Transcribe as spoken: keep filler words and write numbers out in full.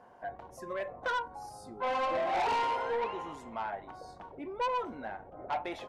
Se não é Tássio, todos os mares. E Mona, a peixe